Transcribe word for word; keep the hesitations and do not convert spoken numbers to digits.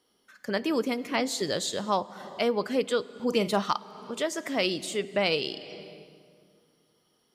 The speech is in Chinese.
可能第五天开始的时候，哎，我可以就护垫就好，我觉得是可以去被